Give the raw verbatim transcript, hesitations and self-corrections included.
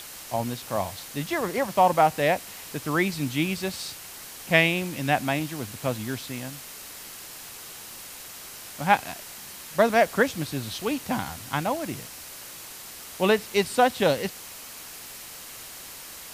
on this cross. Did you ever, you ever thought about that? That the reason Jesus came in that manger was because of your sin? Well, how, Brother Matt, Christmas is a sweet time. I know it is. Well, it's it's such a it's